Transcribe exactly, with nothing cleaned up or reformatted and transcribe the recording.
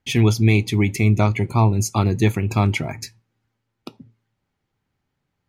decision was made to retain Doctor Collins on a different contract.